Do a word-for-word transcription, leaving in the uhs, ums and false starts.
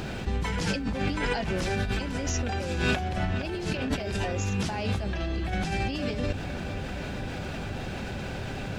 In booking a room in this hotel, then you can tell us by commenting. We will